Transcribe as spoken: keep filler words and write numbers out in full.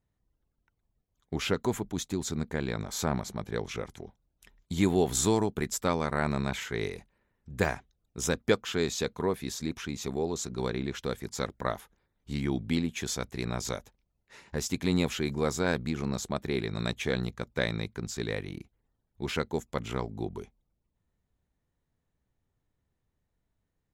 Ушаков опустился на колено, сам осмотрел жертву. Его взору предстала рана на шее. Да, запекшаяся кровь и слипшиеся волосы говорили, что офицер прав. Ее убили часа три назад. Остекленевшие глаза обиженно смотрели на начальника тайной канцелярии. Ушаков поджал губы.